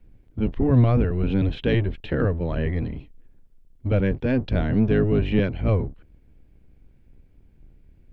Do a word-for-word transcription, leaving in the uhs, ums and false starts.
The poor mother was in a state of terrible agony, but at that time there was yet hope.